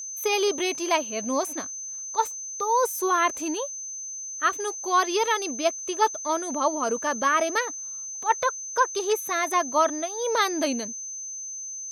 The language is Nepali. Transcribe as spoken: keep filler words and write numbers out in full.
सेलिब्रेटीलाई हेर्नुहोस् न, कस्तो स्वार्थी नि! आफ्नो करियर अनि व्यक्तिगत अनुभवहरूका बारेमा पटक्क केही साझा गर्नै मान्दैनन्।